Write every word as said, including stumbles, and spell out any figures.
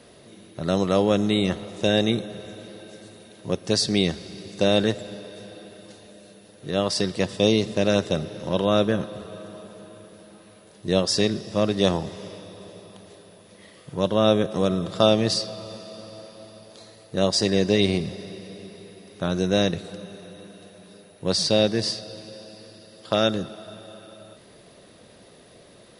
الأمر الأول نية، الثاني والتسمية، الثالث يغسل كفيه ثلاثا، والرابع يغسل فرجه، والرابع والخامس يغسل يديه بعد ذلك، والسادس خالد